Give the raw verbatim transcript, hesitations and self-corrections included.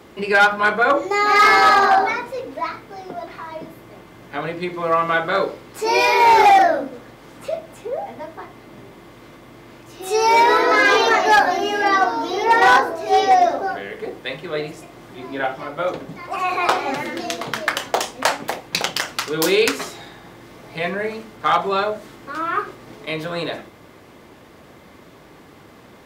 Can you get off my boat? No. No. That's exactly what I was thinking. How many people are on my boat? Two. Two. Two. And the five. Two. Zero. Zero. Two. Very good. Thank you, ladies. You can get off my boat. Louise, Henry, Pablo, uh-huh. Angelina.